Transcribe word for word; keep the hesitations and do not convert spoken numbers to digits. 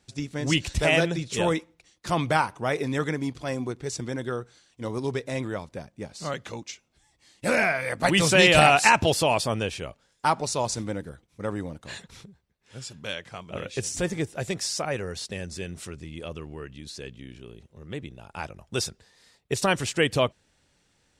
defense Week ten, that let Detroit yeah. come back, right? And they're going to be playing with piss and vinegar, you know, a little bit angry off that. Yes. All right, Coach. Yeah, we say uh, applesauce on this show. Applesauce and vinegar, whatever you want to call it. That's a bad combination. Right. It's, I think it's, I think cider stands in for the other word you said usually, or maybe not. I don't know. Listen, it's time for Straight Talk.